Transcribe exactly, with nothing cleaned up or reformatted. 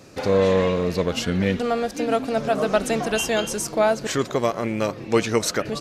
To zobaczymy. Mamy w tym roku naprawdę bardzo interesujący skład. Środkowa Anna Wojciechowska.